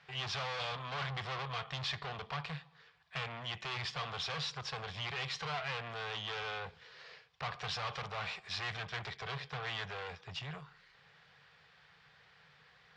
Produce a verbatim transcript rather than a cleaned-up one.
Je zal uh, morgen bijvoorbeeld maar tien seconden pakken en je tegenstander zes, dat zijn er vier extra en uh, je pakt er zaterdag zevenentwintig terug, dan win je de, de Giro.